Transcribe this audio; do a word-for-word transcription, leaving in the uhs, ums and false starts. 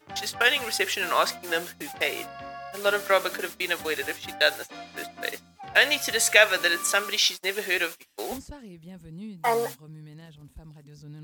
She's phoning reception and asking them who paid. A lot of drama could have been avoided if she'd done this in the first place. Only to discover that it's somebody she's never heard of before. Bonsoir et bienvenue dans le remue-ménage en femme Radio Zone